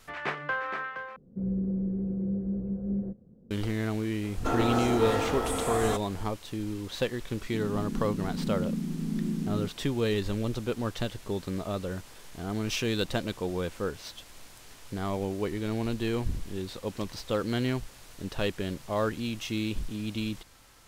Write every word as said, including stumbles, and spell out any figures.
In here, I'm going to be bringing you a short tutorial on how to set your computer to run a program at startup. Now there's two ways, and one's a bit more technical than the other, and I'm going to show you the technical way first. Now what you're going to want to do is open up the start menu and type in R E G E D